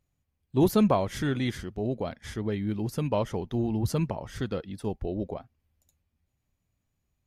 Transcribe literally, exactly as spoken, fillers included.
卢森堡市历史博物馆是位于卢森堡首都卢森堡市的一座博物馆。